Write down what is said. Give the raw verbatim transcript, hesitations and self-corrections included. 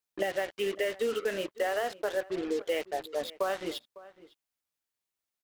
les activitats organitzades per les biblioteques, les quals disposen